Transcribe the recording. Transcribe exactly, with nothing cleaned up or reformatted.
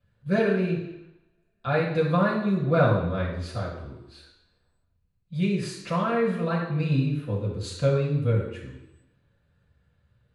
Verily, I divine you well, my disciples. Ye strive like me for the bestowing virtue.